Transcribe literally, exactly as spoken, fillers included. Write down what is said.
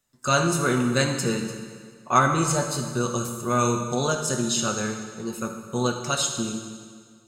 Guns were invented. Armies had to build or throw bullets at each other, and if a bullet touched you,